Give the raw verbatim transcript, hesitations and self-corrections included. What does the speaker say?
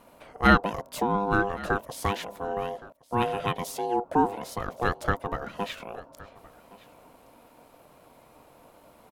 I'll be up to a long conversation for me. Right ahead to see you prove yourself. We'll talk about history.